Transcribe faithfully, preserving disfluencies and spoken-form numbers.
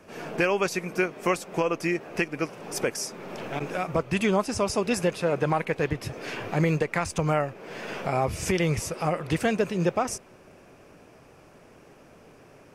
They're always checking the first quality technical specs. And, uh, but did you notice also this, that uh, the market a bit, I mean the customer uh, feelings are different than in the past?